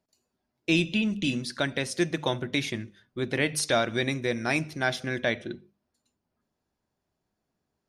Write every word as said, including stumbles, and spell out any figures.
Eighteen teams contested the competition, with Red Star winning their ninth national title.